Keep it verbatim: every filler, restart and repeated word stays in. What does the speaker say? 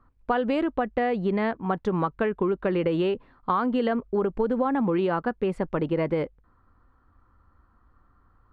பல்வேறுபட்ட இன மற்றும் மக்கள் குழுக்களிடையே ஆங்கிலம் ஒரு பொதுவான மொழியாக பேசப்படுகிறது.